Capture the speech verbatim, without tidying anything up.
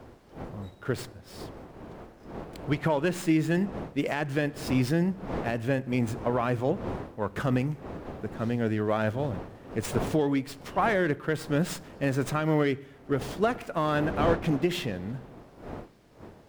on Christmas. We call this season the Advent season. Advent means arrival or coming, the coming or the arrival. It's the four weeks prior to Christmas, and it's a time when we reflect on our condition